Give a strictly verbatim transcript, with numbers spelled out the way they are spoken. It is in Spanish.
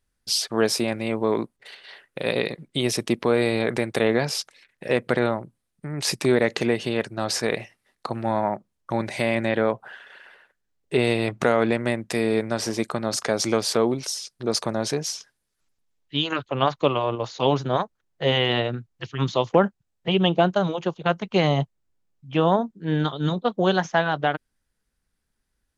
Resident Evil eh, y ese tipo de, de entregas. Eh, pero mm, si tuviera que elegir, no sé, como un género, eh, probablemente, no sé si conozcas los Souls, ¿los conoces? Sí, los conozco, lo- los Souls, ¿no? Eh, de From Software. Sí, me encantan mucho. Fíjate que yo no, nunca jugué la saga Dark